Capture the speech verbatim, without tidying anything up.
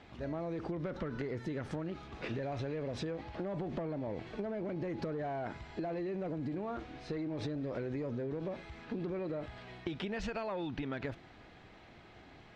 Demano disculpes perquè estic afònic de la celebració. No puc parlar molt. No me cuente historia. La leyenda continúa. Seguimos siendo el dios de Europa. Punto pelota. ¿Y quién será la última que